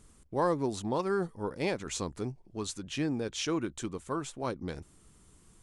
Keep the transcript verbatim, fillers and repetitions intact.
Warrigal's mother or aunt or something was the jinn that showed it to the first white men.